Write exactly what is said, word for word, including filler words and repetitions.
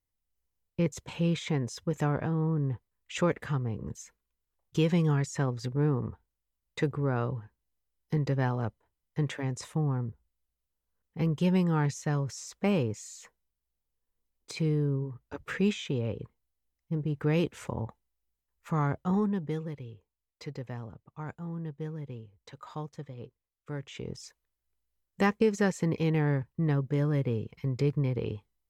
It's patience with our own shortcomings, giving ourselves room to grow and develop and transform, and giving ourselves space to appreciate and be grateful for our own ability to develop, our own ability to cultivate virtues. That gives us an inner nobility and dignity